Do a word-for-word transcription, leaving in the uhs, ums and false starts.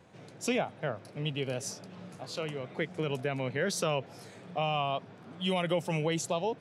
So yeah, here, let me do this. I'll show you a quick little demo here. So uh, you want to go from waist level